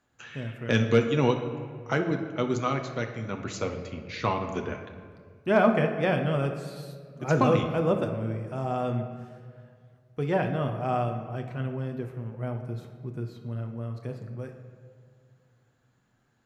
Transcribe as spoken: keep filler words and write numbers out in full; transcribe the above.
Yeah, fair. And but you know what? I would I was not expecting number seventeen, Shaun of the Dead. Yeah, okay. Yeah, no, that's It's I funny. love I love that movie. Um, but yeah, no, um, I kind of went a different route with this with this when I when I was guessing. But